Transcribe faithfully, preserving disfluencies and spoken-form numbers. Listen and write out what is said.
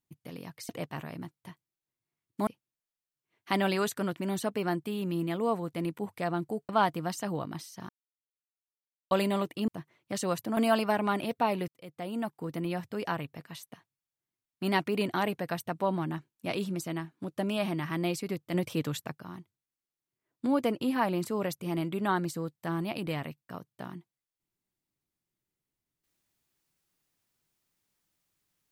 suunnittelijaksi epäröimättä. Hän oli uskonut minun sopivan tiimiin ja luovuuteni puhkeavan kukka vaativassa huomassaan. Olin ollut imta ja suostunoni oli varmaan epäillyt, että innokkuuteni johtui Ari-Pekasta. Minä pidin Ari-Pekasta pomona ja ihmisenä, mutta miehenä hän ei sytyttänyt hitustakaan. Muuten ihailin suuresti hänen dynaamisuuttaan ja idearikkauttaan.